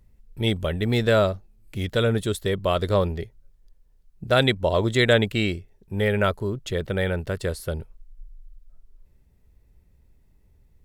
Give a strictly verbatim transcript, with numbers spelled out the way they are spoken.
మీ బండి మీద గీతలను చూస్తే బాధగా ఉంది. దాన్ని బాగుచేయడానికి నేను నాకు చేతనైనంత చేస్తాను.